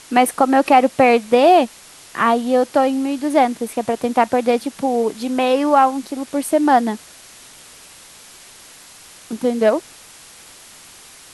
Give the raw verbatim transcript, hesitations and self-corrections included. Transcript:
Mas como eu quero perder, aí eu tô em mil e duzentos, que é pra tentar perder, tipo, de meio a um quilo por semana. Entendeu?